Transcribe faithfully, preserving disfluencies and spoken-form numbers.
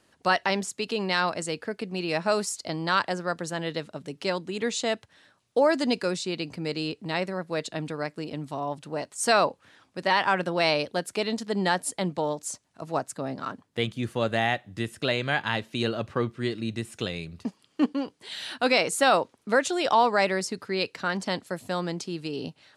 But I'm speaking now as a Crooked Media host and not as a representative of the Guild leadership or the negotiating committee, neither of which I'm directly involved with. So with that out of the way, let's get into the nuts and bolts of what's going on. Thank you for that disclaimer. I feel appropriately disclaimed. Okay, so virtually all writers who create content for film and T V